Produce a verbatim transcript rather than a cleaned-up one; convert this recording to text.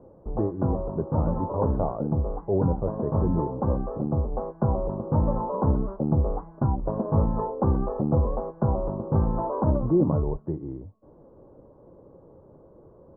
B I bezahlen Sie pauschal, ohne versteckte Nebenkosten. Gehmallos punkt de